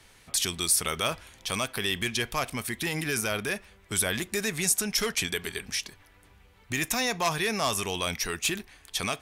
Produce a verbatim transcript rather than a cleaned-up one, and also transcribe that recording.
tartışıldığı sırada Çanakkale'ye bir cephe açma fikri İngilizlerde, özellikle de Winston Churchill'de belirmişti. Britanya Bahriye Nazırı olan Churchill, Çanakkale